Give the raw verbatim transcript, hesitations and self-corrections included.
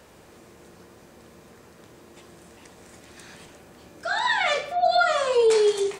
Good boy!